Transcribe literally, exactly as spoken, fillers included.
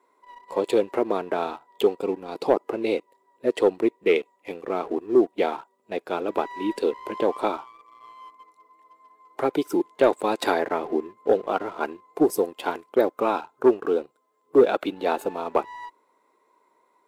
ขอเชิญพระมารดาจงกรุณาทอดพระเนตรและชมฤทธิเดชแห่งราหุลลูกยาในการระบาดนี้เถิดพระเจ้าข้าพระภิกษุเจ้าฟ้าชายราหุลองค์อรหันต์ผู้ทรงฌานแกล้วกล้ารุ่งเรืองด้วยอภิญญาสมาบัติ